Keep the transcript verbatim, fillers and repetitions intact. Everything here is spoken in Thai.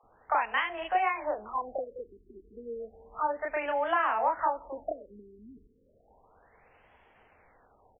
ก่อนหน้านี้ก็ยังเห็นทำตัวปกติดีใครจะไปรู้ล่ะว่าเขาคิดแบบนี้